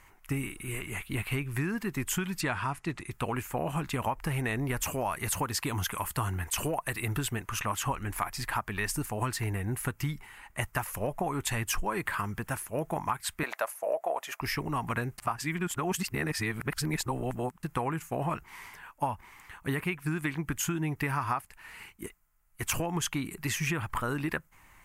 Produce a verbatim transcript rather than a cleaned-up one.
Det, jeg, jeg kan ikke vide det. Det er tydeligt, at de har haft et, et dårligt forhold. De har råbt af hinanden. Jeg tror, jeg tror, det sker måske oftere, end man tror, at embedsmænd på Slotsholmen faktisk har belastet forhold til hinanden, fordi at der foregår jo territoriekampe, der foregår magtspil, der foregår diskussioner om, hvordan det var hvor det er dårligt forhold. Og, og jeg kan ikke vide, hvilken betydning det har haft. Jeg, jeg tror måske, det synes jeg har præget lidt af